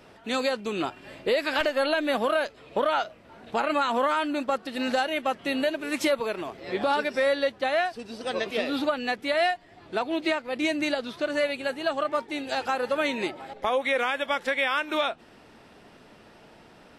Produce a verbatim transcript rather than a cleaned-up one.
නියෝගයක් දුන්නා. ඒක කඩ කරලා මේ හොර හොර පරම හොරාන්ඩුවෙන් පත් වෙච්ච නිලධාරීන් පත් වෙන්න දෙන ප්‍රතික්ෂේප කරනවා. විභාගේ ෆේල් වෙච්ච අය සුදුසුකම් නැති අය සුදුසුකම් නැති අය ලකුණු තිහක් වැඩියෙන් දීලා දුෂ්කර සේවය කියලා දීලා හොරපත්තින් කාර්යය තමයි ඉන්නේ. පෞගේ රාජපක්ෂගේ ආණ්ඩුව